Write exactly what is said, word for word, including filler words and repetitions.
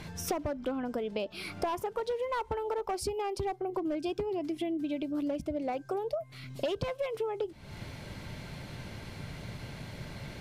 शपथ ग्रहण करेंगे। तो आशा कर आपंकर क्वेश्चन आंसर आपको मिल जाए। जदि फ्रेंड वीडियो भल लगे तेज लाइक करूँ। यही टाइप इनफॉर्मेटिव